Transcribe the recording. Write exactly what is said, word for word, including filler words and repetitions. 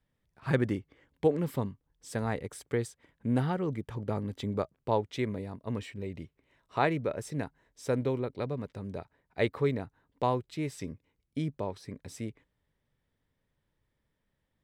ꯍꯥꯏꯕꯗꯤ ꯄꯣꯛꯅꯐꯝ, ꯁꯉꯥꯏ ꯑꯦꯛꯁꯄ꯭ꯔꯦꯁ, ꯅꯍꯥꯔꯣꯜꯒꯤ ꯊꯧꯗꯥꯡꯅꯆꯤꯡꯕ ꯄꯥꯎ-ꯆꯦ ꯃꯌꯥꯝ ꯑꯃꯁꯨ ꯂꯩꯔꯤ꯫ ꯍꯥꯏꯔꯤꯕ ꯑꯁꯤꯅ ꯁꯟꯗꯣꯛꯂꯛꯂꯕ ꯃꯇꯝꯗ ꯑꯩꯈꯣꯏꯅ ꯄꯥꯎ-ꯆꯦꯁꯤꯡ, ꯏ-ꯄꯥꯎꯁꯤꯡ ꯑꯁꯤ